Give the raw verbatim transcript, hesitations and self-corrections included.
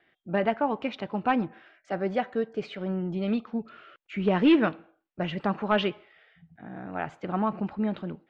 Bah d'accord, OK, je t'accompagne. Ça veut dire que tu es sur une dynamique où tu y arrives, bah, je vais t'encourager. Heu, voilà, c'était vraiment un compromis entre nous.